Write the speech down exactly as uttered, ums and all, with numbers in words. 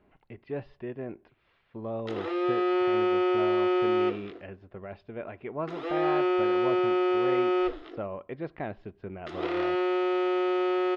it just didn't flow or fit kind of as well to me as the rest of it. Like, it wasn't bad, but it wasn't great. So it just kind of sits in that little run.